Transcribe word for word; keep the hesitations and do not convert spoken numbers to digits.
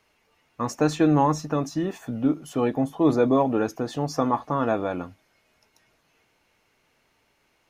Un stationnement incitatif de serait construit aux abords de la station Saint-Martin à Laval.